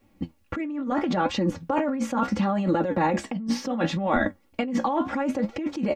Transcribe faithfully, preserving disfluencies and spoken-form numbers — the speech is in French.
premium luggage options, buttery soft Italian leather bags, and so much more. And is all priced at fifty to